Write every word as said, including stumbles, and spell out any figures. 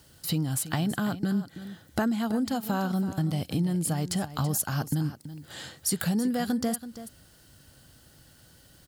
Fingers einatmen, beim Herunterfahren an der Innenseite ausatmen. Sie können währenddessen